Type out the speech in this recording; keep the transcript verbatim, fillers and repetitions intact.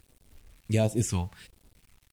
Ja, es ist so.